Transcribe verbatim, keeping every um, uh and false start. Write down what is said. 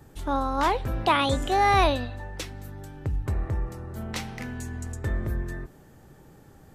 for tiger.